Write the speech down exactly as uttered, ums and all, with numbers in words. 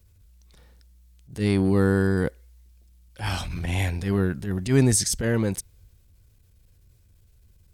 they were, oh man, they were they were doing these experiments.